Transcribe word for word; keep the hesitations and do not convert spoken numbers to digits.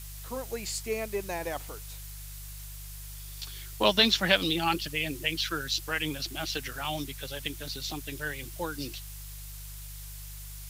currently stand in that effort? Well, thanks for having me on today, and thanks for spreading this message around, because I think this is something very important.